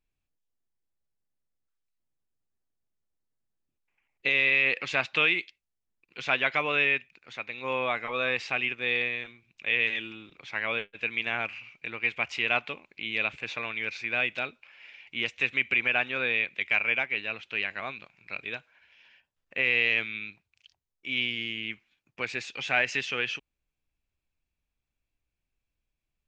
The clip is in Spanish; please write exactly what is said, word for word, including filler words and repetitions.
Eh, o sea, estoy, o sea, yo acabo de, o sea, tengo, acabo de salir de, el, o sea, acabo de terminar lo que es bachillerato y el acceso a la universidad y tal. Y este es mi primer año de, de carrera que ya lo estoy acabando, en realidad. Em, y pues es, o sea, es eso, es